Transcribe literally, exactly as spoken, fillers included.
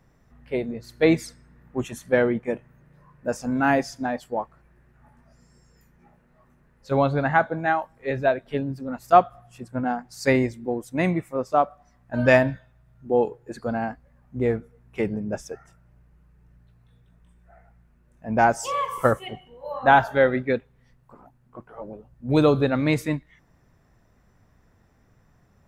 Caitlyn's space, which is very good. That's a nice, nice walk. So what's going to happen now is that Caitlyn's going to stop. She's going to say Bo's name before the stop, and then Bo is going to give Caitlyn the sit. And that's yes, perfect. That's very good. Willow did amazing.